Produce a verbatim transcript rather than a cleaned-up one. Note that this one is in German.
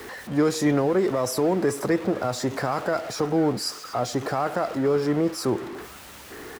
Yoshinori war Sohn des dritten Ashikaga-Shōguns, Ashikaga Yoshimitsu.